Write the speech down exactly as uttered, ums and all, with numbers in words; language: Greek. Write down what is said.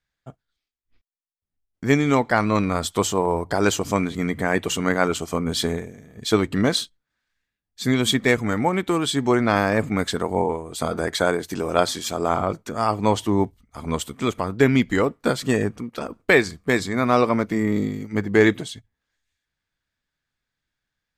δεν είναι ο κανόνας τόσο καλές οθόνες γενικά ή τόσο μεγάλες οθόνες σε, σε δοκιμές. Συνήθως είτε έχουμε monitors ή μπορεί να έχουμε, ξέρω εγώ, σαράντα εξάρες τηλεοράσεις, αλλά αγνώστου, αγνώστου τέλος πάντων, δεν μη ποιότητας και παίζει, παίζει, είναι ανάλογα με, τη, με την περίπτωση.